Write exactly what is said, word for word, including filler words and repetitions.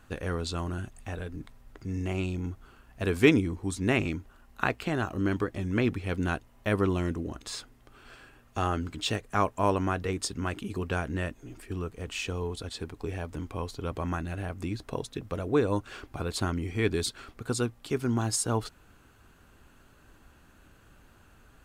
to Arizona at a name, at a venue whose name I cannot remember and maybe have not ever learned once. Um, you can check out all of my dates at mike eagle dot net. If you look at shows, I typically have them posted up. I might not have these posted, but I will by the time you hear this, because I've given myself